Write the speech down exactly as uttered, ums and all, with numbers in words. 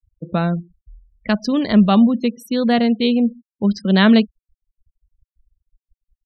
Katoen en bamboetextiel daarentegen wordt voornamelijk